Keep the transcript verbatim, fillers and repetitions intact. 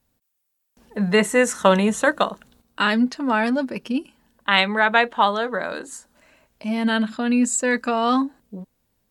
This is Choni's Circle. I'm Tamar Labicki. I'm Rabbi Paula Rose. And on Choni's Circle,